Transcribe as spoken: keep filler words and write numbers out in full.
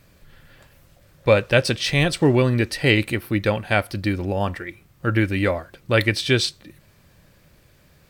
But that's a chance we're willing to take if we don't have to do the laundry or do the yard. Like, it's just,